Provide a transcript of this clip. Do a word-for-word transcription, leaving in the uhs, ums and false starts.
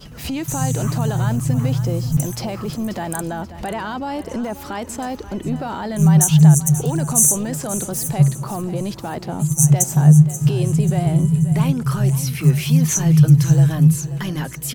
Vielfalt und Toleranz sind wichtig im täglichen Miteinander. Bei der Arbeit, in der Freizeit und überall in meiner Stadt. Ohne Kompromisse und Respekt kommen wir nicht weiter. Deshalb gehen Sie wählen. Dein Kreuz für Vielfalt und Toleranz. Eine Aktion.